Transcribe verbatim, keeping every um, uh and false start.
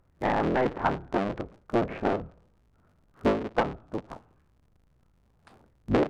Ngày nay thành tựu được cơ sở hướng tâm tu học. Biết